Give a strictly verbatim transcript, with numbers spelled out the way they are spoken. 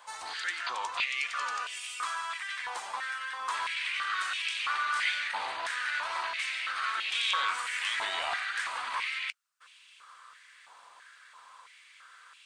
Fatal K O. Win.